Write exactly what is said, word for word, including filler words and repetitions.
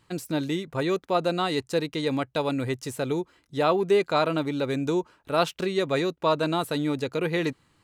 ನೆದರ್ಲ್ಯಾಂಡ್ಸ್ನಲ್ಲಿ ಭಯೋತ್ಪಾದನಾ ಎಚ್ಚರಿಕೆಯ ಮಟ್ಟವನ್ನು ಹೆಚ್ಚಿಸಲು ಯಾವುದೇ ಕಾರಣವಿಲ್ಲವೆಂದು ರಾಷ್ಟ್ರೀಯ ಭಯೋತ್ಪಾದನಾ ಸಂಯೋಜಕರು ಹೇಳಿದ್ದಾರೆ.